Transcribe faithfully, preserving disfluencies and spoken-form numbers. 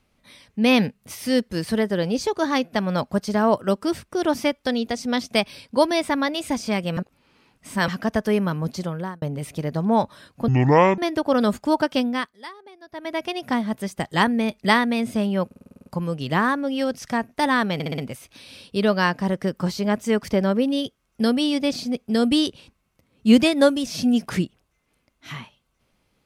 麺、スープそれぞれに食入ったもの、こちらをろく袋セットにいたしましてご名様に差し上げます。さあ、博多といえばもちろんラーメンですけれども、このラーメンどころの福岡県がラーメンのためだけに開発したラーメン、ラーメン専用小麦ラー麦を使ったラーメンです。色が明るくコシが強くて伸びに伸びゆでし伸びゆで伸びしにくい。はい。